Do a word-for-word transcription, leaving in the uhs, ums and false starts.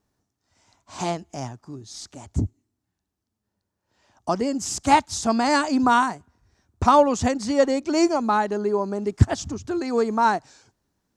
Han er Guds skat. Og det er en skat, som er i mig. Paulus han siger, at det ikke længere mig, der lever, men det er Kristus, der lever i mig.